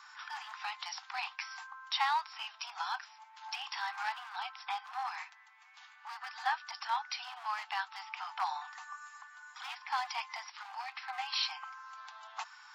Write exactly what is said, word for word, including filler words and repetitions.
including front disc brakes, child safety locks, daytime running lights, and more. We would love to talk to you more about this Cobalt. Please contact us for more information.